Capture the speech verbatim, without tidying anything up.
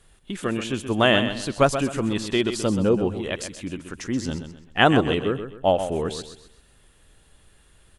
He furnishes the land, sequestered from the estate of some noble he executed for treason, and the labor, all forced.